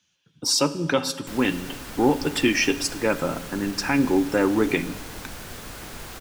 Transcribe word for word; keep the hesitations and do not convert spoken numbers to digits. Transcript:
A sudden gust of wind brought the two ships together and entangled their rigging.